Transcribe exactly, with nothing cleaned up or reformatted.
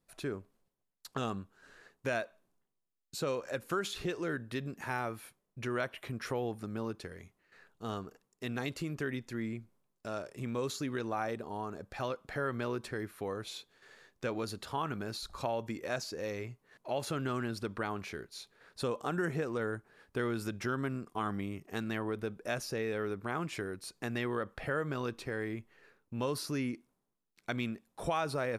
too. Um, that so at first Hitler didn't have direct control of the military. Um, in nineteen thirty-three, uh, he mostly relied on a paramilitary force that was autonomous called the S A, also known as the Brown Shirts. So under Hitler, there was the German army and there were the S A, there were the Brown Shirts, and they were a paramilitary, mostly, I mean, quasi